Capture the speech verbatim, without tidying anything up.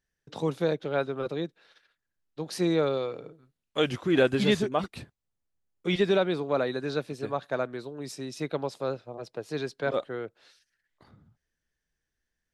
trop le fait avec le Real de Madrid. Donc c'est, euh, Ouais, du coup, il a il déjà est ses de, il, marques. il est de la maison, voilà. Il a déjà fait ses Ok. marques à la maison. Il sait, il sait comment ça va, ça va se passer. J'espère Bah, que